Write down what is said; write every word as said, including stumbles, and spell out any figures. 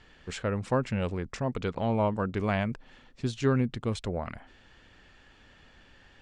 which had unfortunately trumpeted all over the land his journey to Costaguana.